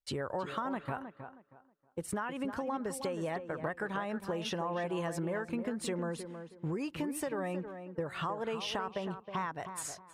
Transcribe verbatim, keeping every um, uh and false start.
year, or Hanukkah. It's not even Columbus Day yet, but record high inflation already has American consumers reconsidering their holiday shopping habits.